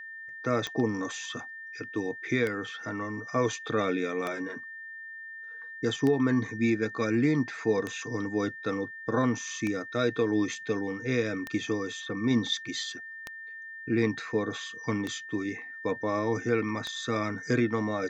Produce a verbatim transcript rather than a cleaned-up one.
taas kunnossa. Ja tuo Pierce, hän on australialainen. Ja Suomen Viveka Lindfors on voittanut pronssia taitoluistelun E M-kisoissa Minskissä. Lindfors onnistui vapaa-ohjelmassaan erinomaisesti